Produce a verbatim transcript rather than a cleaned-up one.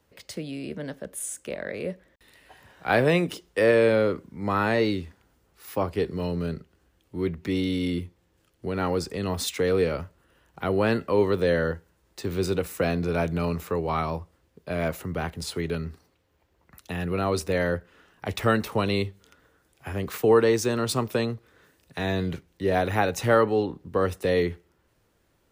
to you, even if it's scary? I think uh, my fuck it moment would be when I was in Australia. I went over there to visit a friend that I'd known for a while uh, from back in Sweden. And when I was there, I turned twenty, I think four days in or something. And yeah, I'd had a terrible birthday.